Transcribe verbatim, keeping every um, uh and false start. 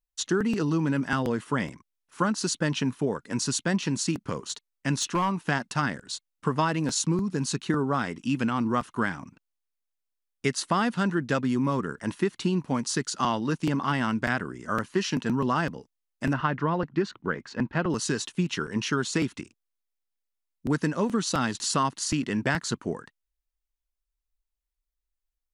sturdy aluminum alloy frame, front suspension fork and suspension seat post, and strong fat tires, providing a smooth and secure ride even on rough ground. Its five hundred watt motor and fifteen point six amp hour lithium-ion battery are efficient and reliable, and the hydraulic disc brakes and pedal assist feature ensure safety. With an oversized soft seat and back support,